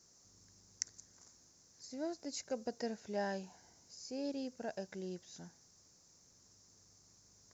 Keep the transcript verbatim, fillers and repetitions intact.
звездочка баттерфляй серии про эклипсу